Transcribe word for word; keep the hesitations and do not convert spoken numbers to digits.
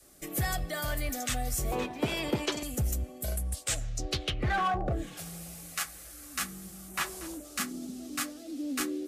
Top down in a Mercedes. No.